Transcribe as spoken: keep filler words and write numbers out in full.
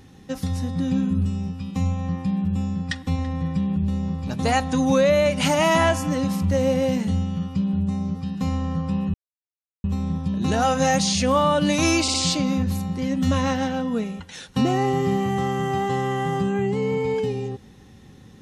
To do. Now that the weight has lifted, love has surely shifted my way.